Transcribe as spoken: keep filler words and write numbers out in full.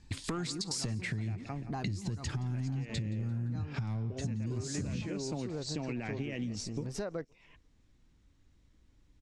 First century is the time to learn how to listen. Si on, si on la réalise pas.